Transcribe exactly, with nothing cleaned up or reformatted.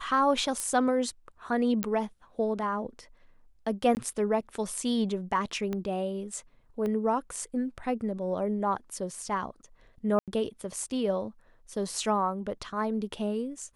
How shall summer's honey breath hold out against the wreckful siege of battering days, when rocks impregnable are not so stout, nor gates of steel so strong but time decays?